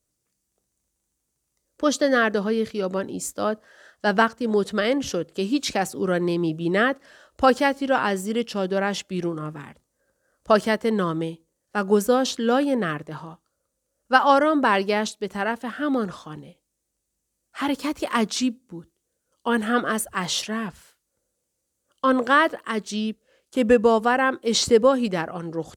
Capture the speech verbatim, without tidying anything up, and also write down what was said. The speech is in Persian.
پشت نرده‌های خیابان ایستاد و وقتی مطمئن شد که هیچ کس او را نمی بیند، پاکتی را از زیر چادرش بیرون آورد. پاکت نامه و گذاشت لای نرده‌ها و آرام برگشت به طرف همان خانه. حرکتی عجیب بود. آن هم از اشرف. آنقدر عجیب که به باورم اشتباهی در آن رخ